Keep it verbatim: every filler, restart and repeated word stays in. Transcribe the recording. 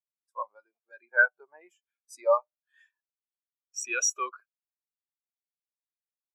Itt van velünk Veri Hertöme is. Szia! Sziasztok!